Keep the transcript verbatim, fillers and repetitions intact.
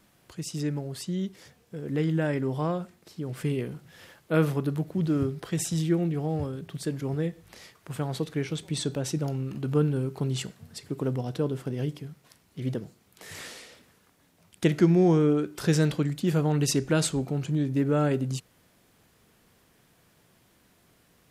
précisément aussi euh, Leïla et Laura, qui ont fait euh, œuvre de beaucoup de précision durant euh, toute cette journée, pour faire en sorte que les choses puissent se passer dans de bonnes conditions. C'est que le collaborateur de Frédéric, euh, évidemment. Quelques mots euh, très introductifs avant de laisser place au contenu des débats et des discussions.